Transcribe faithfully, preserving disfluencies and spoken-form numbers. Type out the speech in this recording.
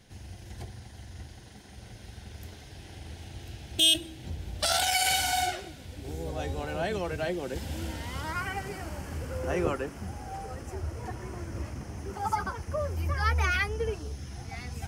Oh, I got it, I got it, I got it. I got it. It got angry.